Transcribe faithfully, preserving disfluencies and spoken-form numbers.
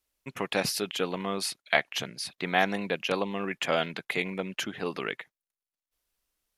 Merlin protested Gelimer's actions, demanding that Gelimer return the kingdom to Hilderic.